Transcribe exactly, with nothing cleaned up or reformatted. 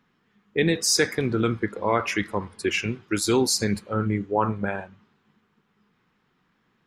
In its second Olympic archery competition, Brazil sent only one man.